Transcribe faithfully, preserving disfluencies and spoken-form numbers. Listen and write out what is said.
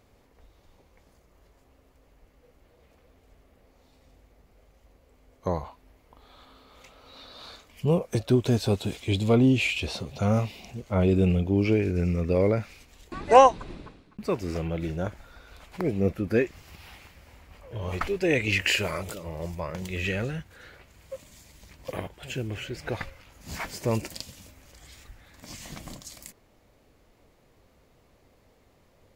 O. No i tutaj co, tu jakieś dwa liście są, tak? A jeden na górze, jeden na dole. No! Co to za malina? No tutaj... O, i tutaj jakiś krzak. O, bangie ziele. O, trzeba wszystko stąd